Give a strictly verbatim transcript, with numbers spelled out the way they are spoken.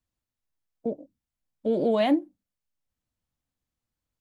오 오오엔?